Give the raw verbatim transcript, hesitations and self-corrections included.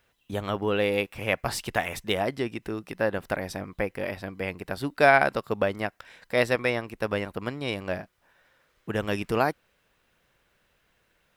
yang nggak boleh kayak pas kita S D aja gitu, kita daftar S M P ke S M P yang kita suka atau ke banyak ke S M P yang kita banyak temennya, ya nggak, udah nggak gitu lagi.